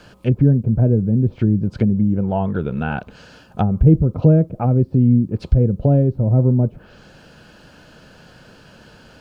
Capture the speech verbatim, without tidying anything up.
if you're in competitive industries, it's going to be even longer than that. Um, pay-per-click, obviously, it's pay-to-play, so however much